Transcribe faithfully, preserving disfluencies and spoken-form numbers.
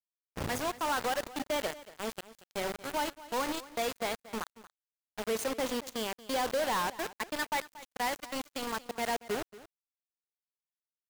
Mas vamos falar agora do que interessa, tá, gente? É o iPhone dez S Max. A versão que a gente tem aqui é a dourada. Aqui na parte de trás a gente tem uma câmera dupla.